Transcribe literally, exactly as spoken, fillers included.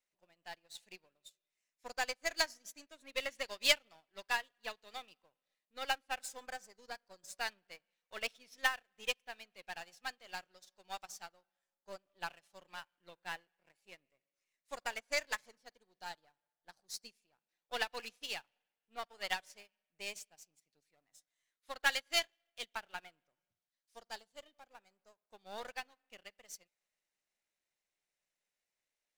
comentarios frívolos. Fortalecer los distintos niveles de gobierno, local y autonómico. No lanzar sombras de duda constante o legislar directamente para desmantelarlos, como ha pasado con la reforma local reciente. Fortalecer la agencia tributaria, la justicia o la policía, no apoderarse de estas instituciones. Fortalecer el Parlamento. Fortalecer el Parlamento como órgano que representa